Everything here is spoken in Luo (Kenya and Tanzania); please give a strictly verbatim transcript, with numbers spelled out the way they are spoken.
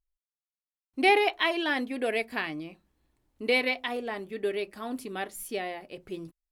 Ndere Island yudore kanye? Ndere Island yudore e kaunti mar Siaya e piny